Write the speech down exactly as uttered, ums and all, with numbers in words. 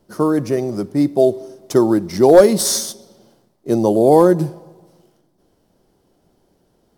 encouraging the people to rejoice in the Lord.